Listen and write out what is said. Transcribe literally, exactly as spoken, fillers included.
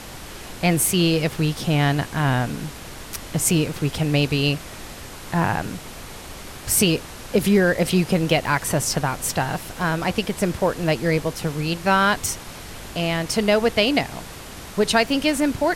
and see if we can um, see if we can maybe um, see if you're if you can get access to that stuff. Um, I think it's important that you're able to read that and to know what they know, which I think is important.